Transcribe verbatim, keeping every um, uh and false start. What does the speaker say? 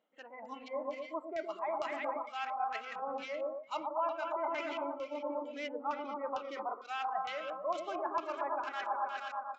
उसके भाई भाई इंतजार कर रहे होंगे। हम दुआ करते हैं कि हम लोगों की उम्मीद न टूटे बल्कि बरकरार रहे। दोस्तों यहाँ पर मैं कहना चाहता हूँ